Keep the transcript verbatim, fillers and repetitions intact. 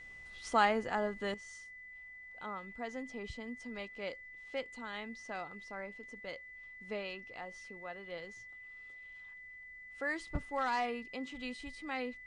slides out of this um, presentation to make it fit time, so I'm sorry if it's a bit vague as to what it is. First, before I introduce you to my